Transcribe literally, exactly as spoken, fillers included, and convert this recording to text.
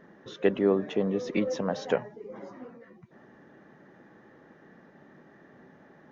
The schedule changes each semester.